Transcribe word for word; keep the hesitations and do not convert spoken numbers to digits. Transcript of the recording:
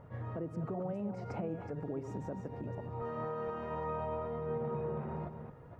but it's going to take the voices of the people.